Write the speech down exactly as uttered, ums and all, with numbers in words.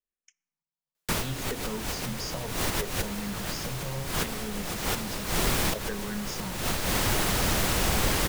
These devotes themselves to the forming of simple and religious music, but there were no songs.